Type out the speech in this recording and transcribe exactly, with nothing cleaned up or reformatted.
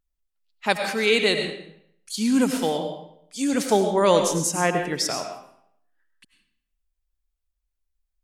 have created beautiful, beautiful worlds inside of yourself.